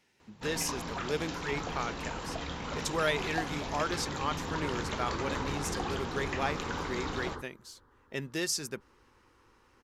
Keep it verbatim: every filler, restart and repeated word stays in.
This is the Live and Create podcast. It's where I interview artists and entrepreneurs about what it means to live a great life and create great things. And this is the